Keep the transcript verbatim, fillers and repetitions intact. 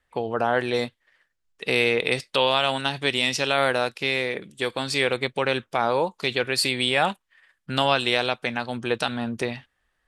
cobrarle. Eh, es toda una experiencia, la verdad que yo considero que por el pago que yo recibía no valía la pena completamente.